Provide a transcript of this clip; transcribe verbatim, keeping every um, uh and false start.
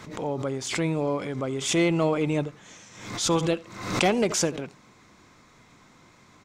or by a string or by a chain or any other source that can excite it.